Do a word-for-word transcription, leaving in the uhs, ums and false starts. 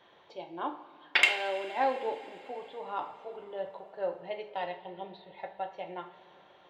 تاعنا. آه ونعاودو نفوتوها فوق الكوكاو بهذه الطريقه، نغمسو الحبه تاعنا